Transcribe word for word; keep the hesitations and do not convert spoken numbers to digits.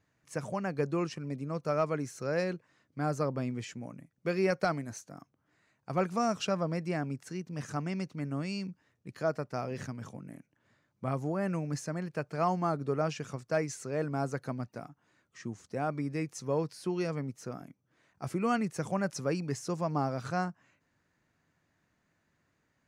הניצחון הגדול של מדינות ערב על ישראל מאז ארבעים ושמונה, בראייתה מן הסתם. אבל כבר עכשיו המדיה המצרית מחממת מנועים לקראת התאריך המכונן. בעבורנו הוא מסמל את הטראומה הגדולה שחוותה ישראל מאז הקמתה, כשהופתעה בידי צבאות סוריה ומצרים. אפילו הניצחון הצבאי בסוף המערכה